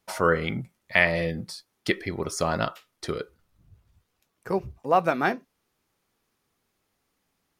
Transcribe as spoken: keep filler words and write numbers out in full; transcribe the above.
offering and get people to sign up to it. Cool. I love that, mate.